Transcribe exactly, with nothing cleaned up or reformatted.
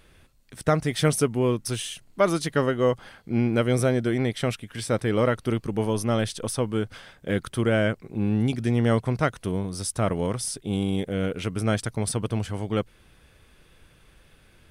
W tamtej książce było coś bardzo ciekawego, nawiązanie do innej książki Chrisa Taylora, który próbował znaleźć osoby, które nigdy nie miały kontaktu ze Star Wars i żeby znaleźć taką osobę, to musiał w ogóle